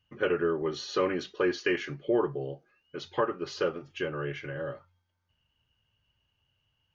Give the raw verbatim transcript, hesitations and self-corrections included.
A competitor was Sony's PlayStation Portable as part of the seventh generation era.